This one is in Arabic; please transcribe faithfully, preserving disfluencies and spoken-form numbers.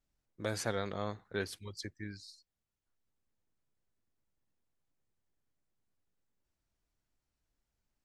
مثلا اه السمول سيتيز.